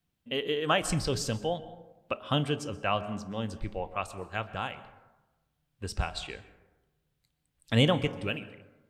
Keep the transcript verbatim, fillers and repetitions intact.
It, it might seem so simple, but hundreds of thousands, millions of people across the world have died this past year. And they don't get to do anything.